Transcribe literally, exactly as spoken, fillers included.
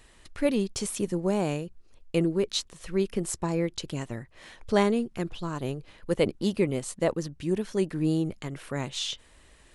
Pretty to see the way in which the three conspired together, planning and plotting with an eagerness that was beautifully green and fresh.